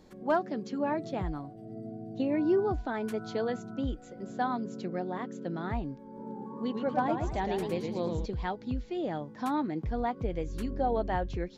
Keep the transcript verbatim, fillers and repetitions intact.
Welcome to our channel. Here you will find the chillest beats and songs to relax the mind. We, we provide, provide stunning, stunning visuals, visuals to help you feel calm and collected as you go about your